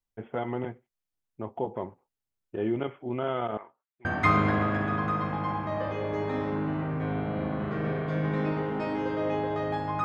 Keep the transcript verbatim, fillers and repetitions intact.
exámenes nos copan. Y hay una, una